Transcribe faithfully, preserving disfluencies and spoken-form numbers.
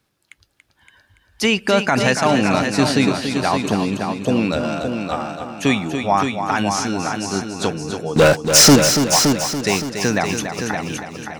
这个刚才上午呢，就是有提到中共的最有化，但是呢是中国的次次次这这两种概念。